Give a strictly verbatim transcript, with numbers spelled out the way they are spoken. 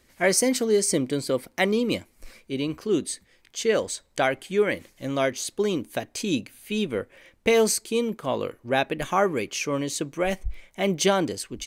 are essentially the symptoms of anemia. It includes chills, dark urine, enlarged spleen, fatigue, fever, pale skin color, rapid heart rate, shortness of breath, and jaundice, which